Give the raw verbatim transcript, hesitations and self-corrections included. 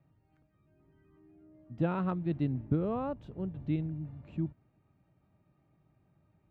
Da haben wir den Bird und den Cube.